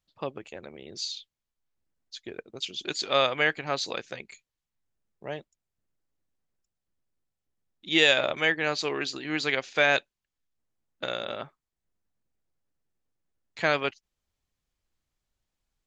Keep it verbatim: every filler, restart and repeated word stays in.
Public Enemies. Let's get it. That's just, it's uh, American Hustle, I think, right? Yeah, American Hustle was he was like a fat, uh, kind of a